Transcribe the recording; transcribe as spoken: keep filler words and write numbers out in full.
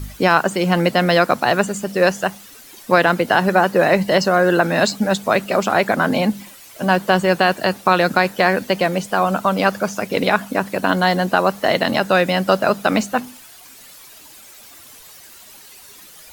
ja siihen, miten me jokapäiväisessä työssä voidaan pitää hyvää työyhteisöä yllä myös, myös poikkeusaikana, niin näyttää siltä, että, että paljon kaikkea tekemistä on, on jatkossakin ja jatketaan näiden tavoitteiden ja toimien toteuttamista.